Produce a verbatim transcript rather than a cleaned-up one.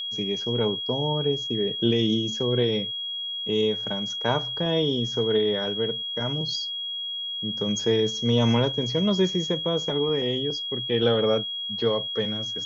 investigué sobre autores y ve- leí sobre eh, Franz Kafka y sobre Albert Camus. Entonces me llamó la atención. No sé si sepas algo de ellos, porque la verdad yo apenas